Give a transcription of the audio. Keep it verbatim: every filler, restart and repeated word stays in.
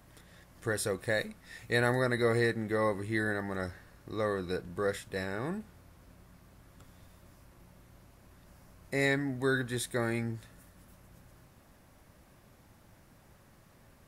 Press OK, and I'm going to go ahead and go over here and I'm going to lower the brush down, and we're just going